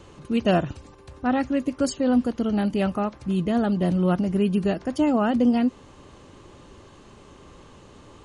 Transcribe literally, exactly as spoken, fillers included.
Twitter. Para kritikus film keturunan Tiongkok di dalam dan luar negeri juga kecewa dengan